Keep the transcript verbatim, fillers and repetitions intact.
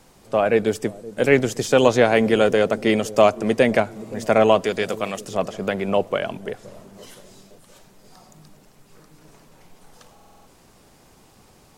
Erityisesti, erityisesti sellaisia henkilöitä, joita kiinnostaa, että mitenkä niistä relaatiotietokannoista saataisiin jotenkin nopeampia.